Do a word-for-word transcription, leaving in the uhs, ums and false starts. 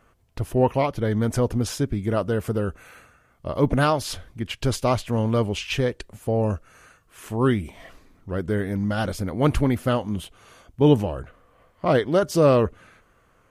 to four o'clock today, Men's Health of Mississippi. Get out there for their uh, open house. Get your testosterone levels checked for free right there in Madison at one twenty Fountains Boulevard. All right, let's uh,